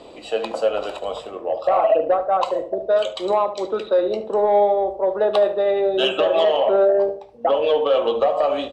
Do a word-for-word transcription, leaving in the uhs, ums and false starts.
ședințele de Consiliul Local. Da, pe data trecută nu am putut să intru, probleme de deci, internet. Domnul, da. domnul Belu, data viitoare.